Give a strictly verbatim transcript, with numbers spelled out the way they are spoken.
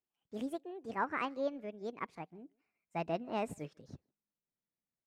Die Risiken, die Raucher eingehen, würden jeden abschrecken, sei denn er ist süchtig.